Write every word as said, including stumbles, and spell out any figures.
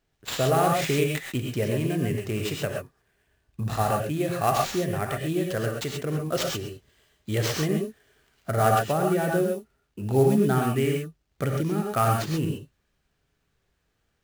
सलार शेख इत्यनेन निर्देशितम् भारतीयहास्यनाटकीयचलच्चित्रम् अस्ति यस्मिन् राजपाल यादव, गोविंद नामदेव, प्रतिमा काज़मी